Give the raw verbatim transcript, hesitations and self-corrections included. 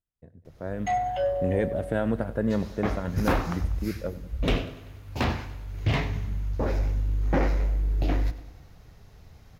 يعني انت فاهم ان هيبقى فيها متعة تانية مختلفة عن هنا بكتير قوي.